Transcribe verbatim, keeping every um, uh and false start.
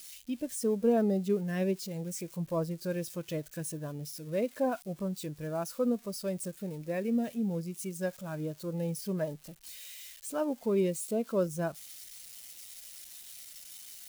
Ipak se ubraja među najveće engleske kompozitore s početka sedamnaestog veka, upamćen prevashodno po svojim crkvenim delima i muzici za klavijaturne instrumente. Slavu koju je stekao za